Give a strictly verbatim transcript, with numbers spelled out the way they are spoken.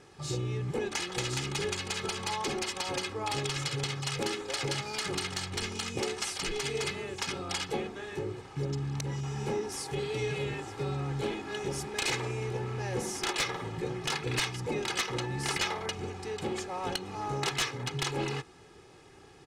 She had written, she'd written them all in my bright The Spirit forgiven, The Spirit forgiven. He's made a mess of good things given, and he's sorry he didn't try hard.